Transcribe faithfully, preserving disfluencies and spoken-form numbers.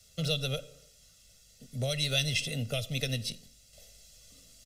of the body vanished in cosmic energy.